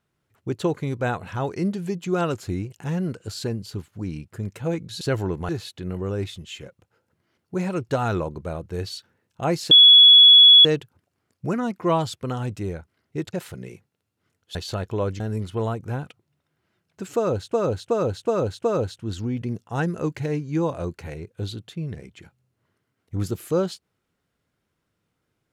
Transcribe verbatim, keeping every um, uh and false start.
We're talking about how individuality and a sense of we can coexist. Several of my exist in a relationship. We had a dialogue about this. I said, when I grasp an idea, it's epiphany. My psychological endings were like that. The first, first, first, first, first was reading I'm Okay, You're Okay as a teenager. It was the first